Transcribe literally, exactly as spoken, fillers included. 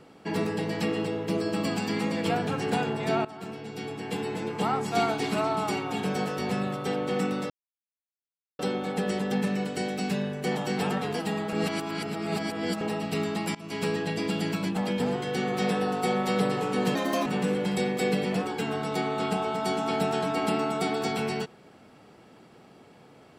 la nostalgia más allá.